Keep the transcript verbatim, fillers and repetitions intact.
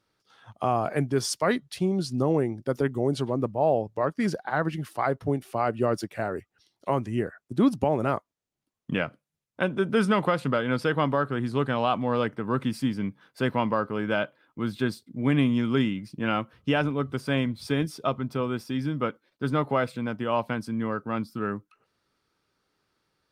Uh, and despite teams knowing that they're going to run the ball, Barkley is averaging five point five yards a carry on the year. The dude's balling out. Yeah. And th- there's no question about it. You know, Saquon Barkley, he's looking a lot more like the rookie season Saquon Barkley that was just winning you leagues. You know, he hasn't looked the same since up until this season, but there's no question that the offense in New York runs through.